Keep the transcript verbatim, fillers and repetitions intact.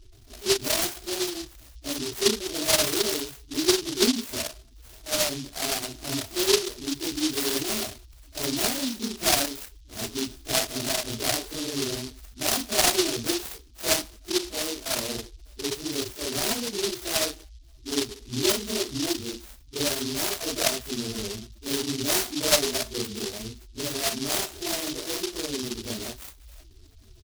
If that's true, and the truth of the matter is, we need to do so. And um, I'm afraid that we could be very wrong. And that is because, like we were talking about the dark earlier, my problem with this Trump two point oh is he has surrounded himself with liberal movements that are not adults in the room, that do not know what they're doing, that have not planned anything in advance.